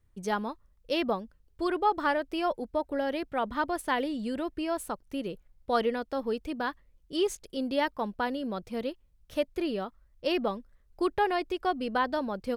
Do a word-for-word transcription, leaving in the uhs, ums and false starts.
ନିଜାମ ଏବଂ ପୂର୍ବ ଭାରତୀୟ ଉପକୂଳରେ ପ୍ରଭାବଶାଳୀ ୟୁରୋପୀୟ ଶକ୍ତିରେ ପରିଣତ ହୋଇଥିବା ଇଷ୍ଟ ଇଣ୍ଡିଆ କମ୍ପାନୀ ମଧ୍ୟରେ କ୍ଷେତ୍ରୀୟ ଏବଂ କୂଟନୈତିକ ବିବାଦ ମଧ୍ୟ